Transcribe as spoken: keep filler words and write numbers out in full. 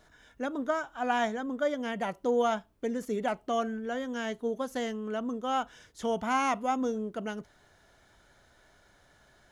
แล้วมึงก็อะไรแล้วมึงก็ยังไงดัดตัวเป็นฤาษีดัดตนแล้วยังไงกูก็เซ็งแล้วมึงก็โชว์ภาพว่ามึงกำลัง